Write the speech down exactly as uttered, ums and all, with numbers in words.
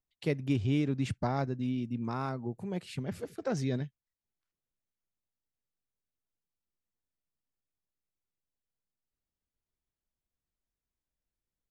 que é de guerreiro, de espada, de, de mago. Como é que chama? É f- fantasia, né?